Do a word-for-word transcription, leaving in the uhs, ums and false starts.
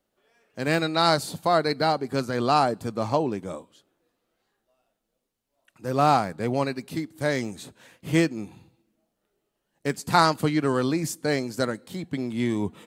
And Ananias and Sapphira, they died because they lied to the Holy Ghost. They lied. They wanted to keep things hidden. It's time for you to release things that are keeping you